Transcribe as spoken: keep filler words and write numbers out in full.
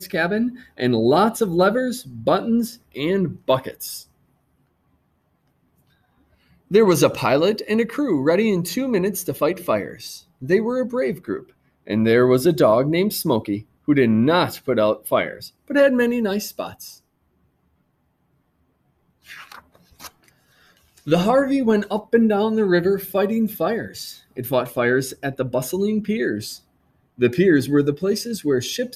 cabin, and lots of levers, buttons, and buckets. There was a pilot and a crew ready in two minutes to fight fires. They were a brave group, and there was a dog named Smokey who did not put out fires, but had many nice spots. The Harvey went up and down the river fighting fires. It fought fires at the bustling piers. The piers were the places where ships